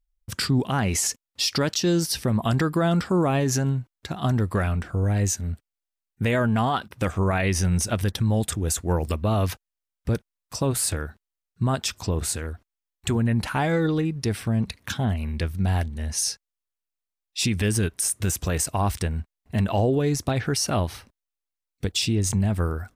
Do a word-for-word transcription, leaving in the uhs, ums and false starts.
of true ice stretches from underground horizon to underground horizon. They are not the horizons of the tumultuous world above, but closer, much closer, to an entirely different kind of madness. She visits this place often, and always by herself, but she is never